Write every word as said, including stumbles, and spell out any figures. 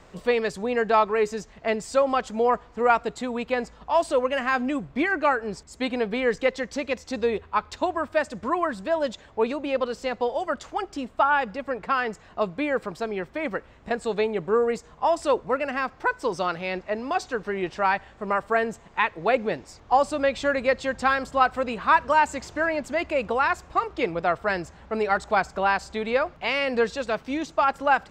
famous wiener dog races, and so much more throughout the two weekends. Also, we're going to have new beer gardens. Speaking of beers, get your tickets to the Oktoberfest Brewers Village, where you'll be able to sample over twenty-five different kinds of beer from some of your favorite Pennsylvania breweries. Also, we're going to have pretzels on hand and mustard for you to try from our friends at Wegmans. Also, make sure to get your time slot for the Hot Glass Experience. Make a glass pumpkin with our friends from the Arts Quest Glass Studio. And there's just a few spots left